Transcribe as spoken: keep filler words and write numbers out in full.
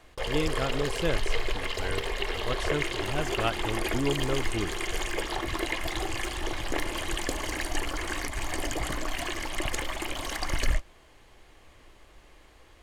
He ain't got no sense, he declared. What sense he has got don't do him no good.